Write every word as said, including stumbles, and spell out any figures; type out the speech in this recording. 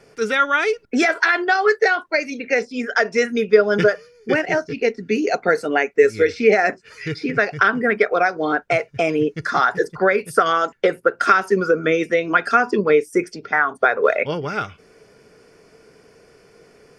Is that right? Yes, I know it sounds crazy because she's a Disney villain, but when else do you get to be a person like this, yeah. where she has, she's like, I'm going to get what I want at any cost. It's great songs. It's the costume is amazing. My costume weighs sixty pounds, by the way. Oh, wow.